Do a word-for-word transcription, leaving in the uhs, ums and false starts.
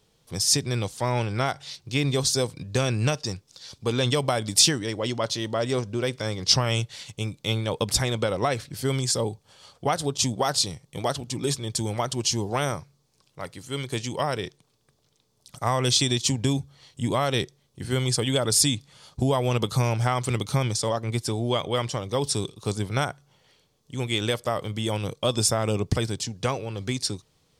and sitting in the phone and not getting yourself done nothing, but letting your body deteriorate while you watch everybody else do their thing and train and, and you know, obtain a better life. You feel me? So watch what you watching and watch what you listening to and watch what you around. Like, you feel me? Because you are that. All that shit that you do, you are that. You feel me? So you got to see who I want to become, how I'm finna become it, so I can get to who I, where I'm trying to go to. Because if not, you're going to get left out and be on the other side of the place that you don't want to be to.